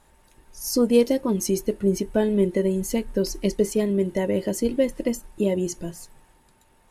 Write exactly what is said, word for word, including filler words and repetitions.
Su dieta consiste principalmente de insectos, especialmente abejas silvestres y avispas.